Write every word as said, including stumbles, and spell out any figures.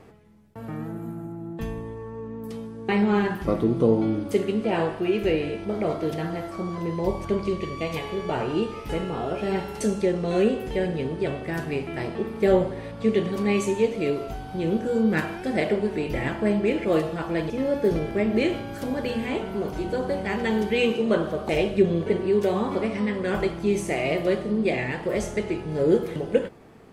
Mai Hoa và Tuấn Tôn xin kính chào quý vị. Bắt đầu từ năm hai không hai mốt, trong chương trình ca nhạc thứ bảy sẽ mở ra sân chơi mới cho những dòng ca Việt tại Úc Châu. Chương trình hôm nay sẽ giới thiệu những gương mặt có thể trong quý vị đã quen biết rồi, hoặc là chưa từng quen biết, không có đi hát mà chỉ có cái khả năng riêng của mình và sẽ dùng tình yêu đó và cái khả năng đó để chia sẻ với thính giả của ét bê ét Việt ngữ. Mục đích